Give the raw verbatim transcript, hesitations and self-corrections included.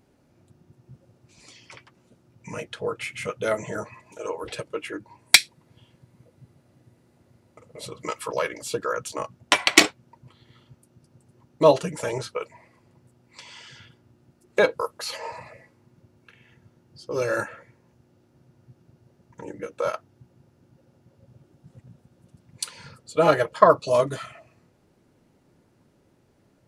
My torch shut down here. It over temperatured. This is meant for lighting cigarettes, not melting things, but it works. So there, you've got that. So now I got a power plug